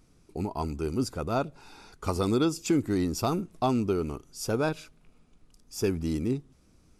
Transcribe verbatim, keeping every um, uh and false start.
Onu andığımız kadar kazanırız. Çünkü insan andığını sever, sevdiğini